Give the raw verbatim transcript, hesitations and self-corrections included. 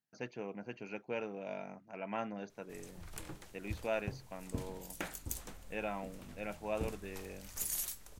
has hecho, me has hecho recuerdo a, a la mano esta de, de Luis Suárez cuando era un era jugador de,